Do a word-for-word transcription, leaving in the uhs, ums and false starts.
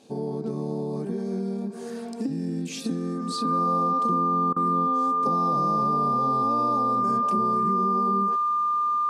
Одарен ищем святую память Твою.